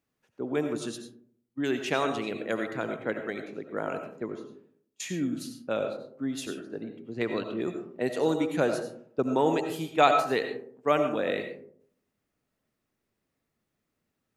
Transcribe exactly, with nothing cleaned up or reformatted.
the wind was just really challenging him every time he tried to bring it to the ground. I think there was two uh, greasers that he was able to do, and it's only because the moment he got to the runway,